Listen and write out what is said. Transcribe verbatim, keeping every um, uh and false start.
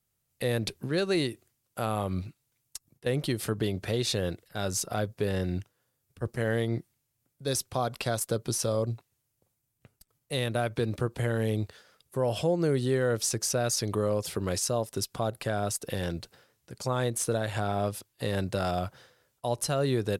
and really, um, thank you for being patient as I've been preparing this podcast episode, and I've been preparing for a whole new year of success and growth for myself, this podcast, and the clients that I have. And uh, I'll tell you that